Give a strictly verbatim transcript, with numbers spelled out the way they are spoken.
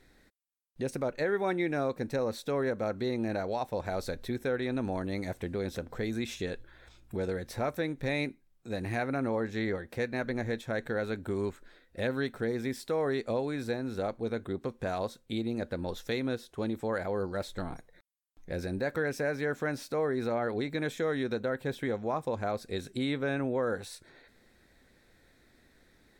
Just about everyone you know can tell a story about being at a Waffle House at two thirty in the morning after doing some crazy shit, whether it's huffing paint, then having an orgy, or kidnapping a hitchhiker as a goof. Every crazy story always ends up with a group of pals eating at the most famous twenty-four hour restaurant. As indecorous as your friends' stories are, we can assure you the dark history of Waffle House is even worse.